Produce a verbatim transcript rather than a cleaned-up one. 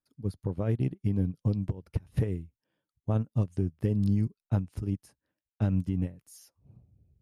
was provided in an onboard cafe, one of the then-new Amfleet AmDinets.